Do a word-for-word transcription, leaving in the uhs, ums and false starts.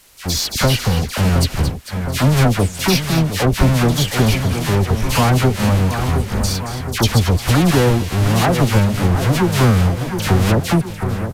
Special announcement. We have officially opened registration for the Private Money Conference, which is a three-day live event where we will learn directly